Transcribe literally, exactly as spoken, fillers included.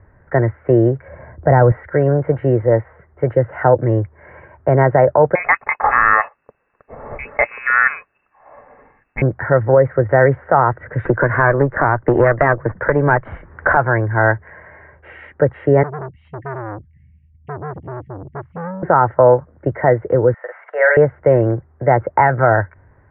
going to see, but I was screaming to Jesus to just help me. And as I opened, her voice was very soft because she could hardly talk. The airbag was pretty much covering her, but she ended up, it was awful because it was the scariest thing that's ever